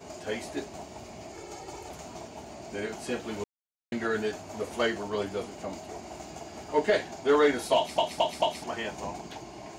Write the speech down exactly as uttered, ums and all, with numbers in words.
taste it, then it simply will linger and it, the flavor really doesn't come through. Okay, they're ready to salt. Stop, stop, stop. My hands on.